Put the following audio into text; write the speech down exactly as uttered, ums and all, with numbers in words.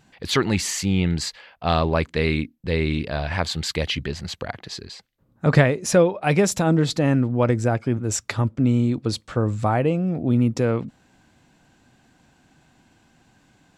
It certainly seems uh, like they they uh, have some sketchy business practices. Okay, so I guess to understand what exactly this company was providing, we need to